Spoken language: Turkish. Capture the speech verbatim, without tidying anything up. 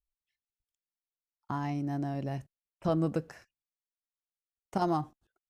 Aynen öyle. Tanıdık. Tamam.